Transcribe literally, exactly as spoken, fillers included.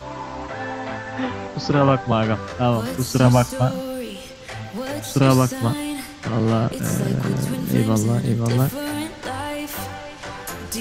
Kusura bakma ağam. Tamam, kusura bakma. Kusura bakma. Vallahi ee, eyvallah eyvallah.